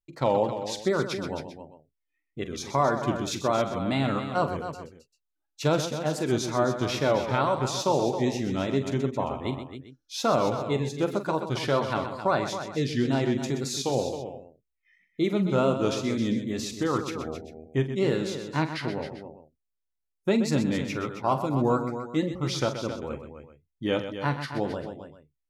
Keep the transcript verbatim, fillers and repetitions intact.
called spiritual. It is hard to describe the manner of it. Just as it is hard to show how the soul is united to the body, so it is difficult to show how Christ is united to the soul. Even though this union is spiritual, it is actual. Things in nature often work imperceptibly, yet actually.